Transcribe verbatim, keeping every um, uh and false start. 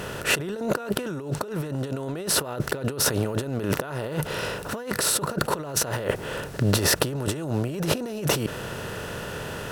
श्रीलंका के लोकल व्यंजनों में स्वाद का जो संयोजन मिलता है वह एक सुखद खुलासा है जिसकी मुझे उम्मीद ही नहीं थी।